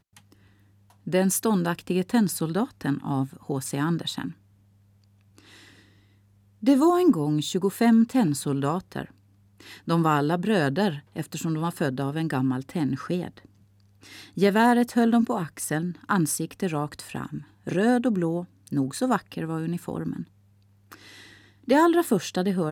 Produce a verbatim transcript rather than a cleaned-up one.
Den ståndaktige tennsoldaten av H C Andersen. Det var en gång tjugofem tennsoldater. De var alla bröder eftersom de var födda av en gammal tennsked. Geväret höll de på axeln, ansikte rakt fram. Röd och blå, nog så vacker var uniformen. Det allra första de hörde